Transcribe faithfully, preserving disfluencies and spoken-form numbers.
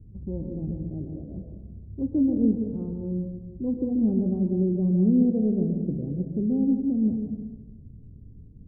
på vänster låret. Och så med utandning låter händerna glida ner över vänsterbenet så långt som möjligt.